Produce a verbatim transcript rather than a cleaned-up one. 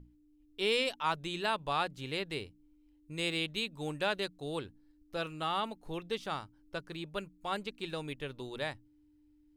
एह् आदिलाबाद जिले दे नेरेडीगोंडा दे कोल तरनाम खुर्द शा तकरीबन पंज किलोमीटर दूर ऐ।